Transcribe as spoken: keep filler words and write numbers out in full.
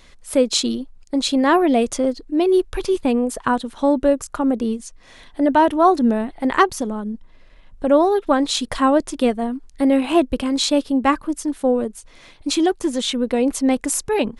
said she, and she now related many pretty things out of Holberg's comedies, and about Waldemar and Absalon. But all at once she cowered together, and her head began shaking backwards and forwards, and she looked as if she were going to make a spring.